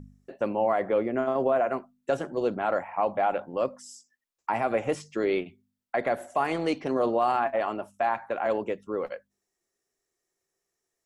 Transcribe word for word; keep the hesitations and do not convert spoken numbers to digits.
the more I go, you know what, I don't, doesn't really matter how bad it looks. I have a history. Like I finally can rely on the fact that I will get through it.